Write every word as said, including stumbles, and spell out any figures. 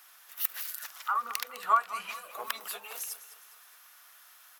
Aber nun bin ich heute hier gekommen, ihn zunächst